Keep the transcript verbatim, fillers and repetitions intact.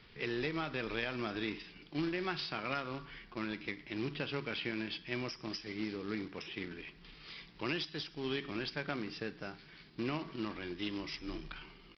El lema del Real Madrid, un lema sagrado con el que en muchas ocasiones hemos conseguido lo imposible. Con este escudo y con esta camiseta no nos rendimos nunca.